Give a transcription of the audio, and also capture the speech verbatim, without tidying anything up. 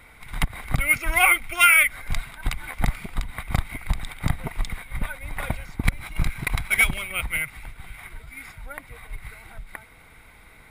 It was the wrong flag! You know what I mean by just sprinting? I got one left, man. If you sprint it,